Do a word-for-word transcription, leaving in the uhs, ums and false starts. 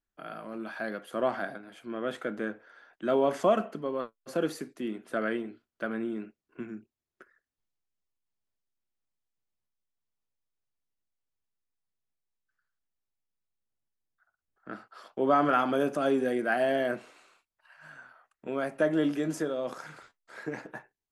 آه، ولا حاجة بصراحة يعني، عشان ما بقاش كداب. لو وفرت ببقى صارف ستين سبعين تمانين. وبعمل عملية أيضا يا جدعان، ومحتاج للجنس الآخر.